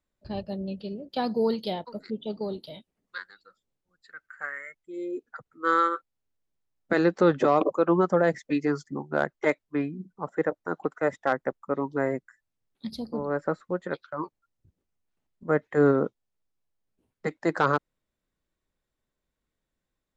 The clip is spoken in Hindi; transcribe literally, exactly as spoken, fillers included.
रखा है करने के लिए? क्या गोल क्या है आपका, फ्यूचर गोल क्या है? मैंने तो सोच रखा है कि अपना पहले तो जॉब करूंगा, थोड़ा एक्सपीरियंस लूंगा टेक में ही, और फिर अपना खुद का स्टार्टअप करूंगा एक। अच्छा, खुद। तो ऐसा सोच रखा हूँ, बट देखते कहाँ।